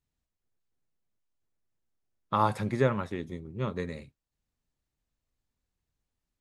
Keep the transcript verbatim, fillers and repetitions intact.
아, 장기자랑 하실 예정이군요. 네네.